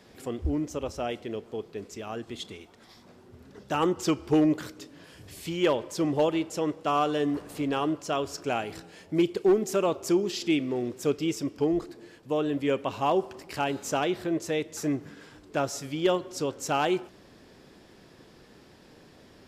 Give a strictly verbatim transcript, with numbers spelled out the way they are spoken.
von unserer Seite noch Potenzial besteht. Dann zu Punkt vier, zum horizontalen Finanzausgleich. Mit unserer Zustimmung zu diesem Punkt wollen wir überhaupt kein Zeichen setzen, dass wir zurzeit